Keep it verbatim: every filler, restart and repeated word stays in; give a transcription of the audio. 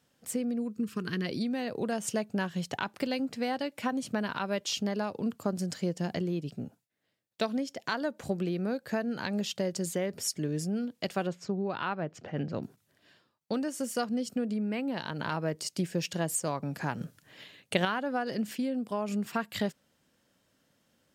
zehn Minuten von einer E-Mail oder Slack-Nachricht abgelenkt werde, kann ich meine Arbeit schneller und konzentrierter erledigen. Doch nicht alle Probleme können Angestellte selbst lösen, etwa das zu hohe Arbeitspensum. Und es ist auch nicht nur die Menge an Arbeit, die für Stress sorgen kann. Gerade weil in vielen Branchen Fachkräfte